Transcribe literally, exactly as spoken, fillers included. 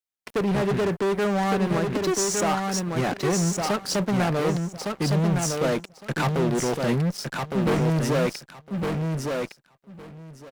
that he had to get a bigger one, and like it just sucks. And, like, yeah, it just sucks. Some, something yeah, that old. Some, it something needs that like a couple little things. A couple little things. Like it needs like.